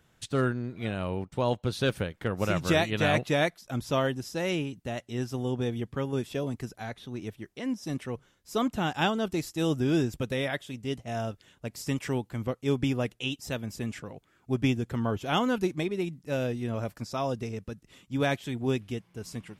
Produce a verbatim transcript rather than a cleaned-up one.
Eastern, you know, twelve Pacific or whatever. See, Jack, you know? Jack, Jack, I'm sorry to say that is a little bit of your privilege showing, because actually if you're in Central, sometimes, I don't know if they still do this, but they actually did have like Central, convert. It would be like eight seven Central would be the commercial. I don't know if they, maybe they, uh, you know, have consolidated, but you actually would get the Central